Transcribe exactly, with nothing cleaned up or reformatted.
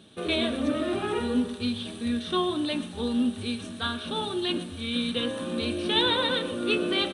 Und ich fühl schon längst und ich sah schon längst jedes Mädchen in der